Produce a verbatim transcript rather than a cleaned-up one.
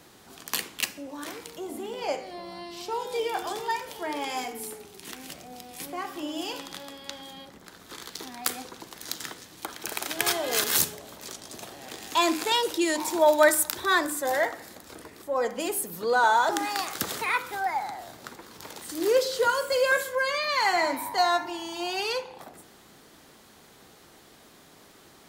What is it? Show to your online friends. Steffi? And thank you to our sponsor for this vlog. You show to your friends, Steffi.